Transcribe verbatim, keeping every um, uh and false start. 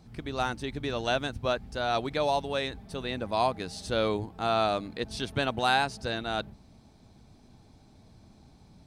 Could be line two, could be the eleventh, but uh, we go all the way until the end of August. So um, it's just been a blast, and uh,